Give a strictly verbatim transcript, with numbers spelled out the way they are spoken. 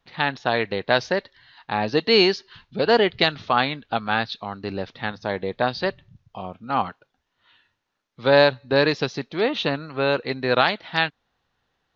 hand side data set as it is, whether it can find a match on the left hand side data set or not. Where there is a situation where in the right hand